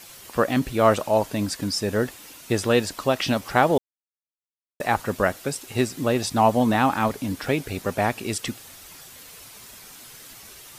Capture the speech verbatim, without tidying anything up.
for N P R's All Things Considered, his latest collection of travel After Breakfast. His latest novel, now out in trade paperback, is to